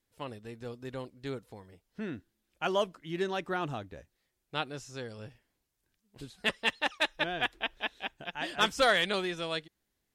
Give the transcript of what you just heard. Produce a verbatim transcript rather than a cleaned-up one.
funny. They don't. They don't do it for me. Hmm. I love. You didn't like Groundhog Day. Not necessarily. Just, I, I, I'm sorry. I know these are like.